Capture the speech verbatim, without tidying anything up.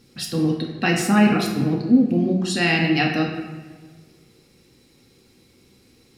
tai sairastunut uupumukseen ja